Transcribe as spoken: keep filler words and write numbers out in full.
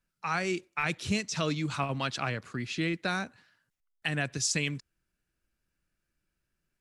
I I can't tell you how much I appreciate that. And at the same time,